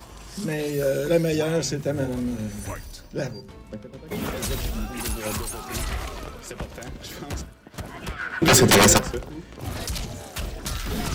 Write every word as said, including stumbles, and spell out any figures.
Mais euh, la meilleure, c'était Madame euh, Lavo. C'est important, je pense. C'est intéressant.